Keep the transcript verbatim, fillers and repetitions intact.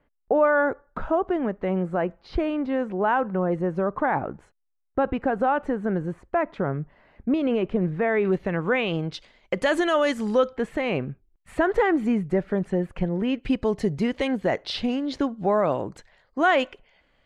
or coping with things like changes, loud noises, or crowds. But because autism is a spectrum, meaning it can vary within a range, it doesn't always look the same. Sometimes these differences can lead people to do things that change the world, like